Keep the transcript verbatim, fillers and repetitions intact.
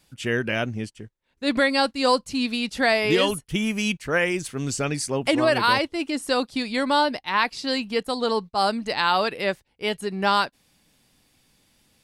chair, Dad in his chair. They bring out the old T V trays. The old T V trays from the Sunny Slopes. And what ago. I think is so cute, your mom actually gets a little bummed out if it's not